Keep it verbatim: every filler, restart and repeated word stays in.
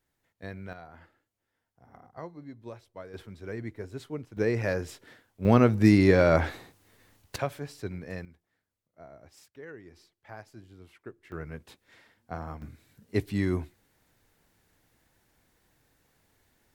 And uh, uh, I hope we'll be blessed by this one today, because this one today has one of the uh, toughest and, and uh, scariest passages of Scripture in it. Um, if you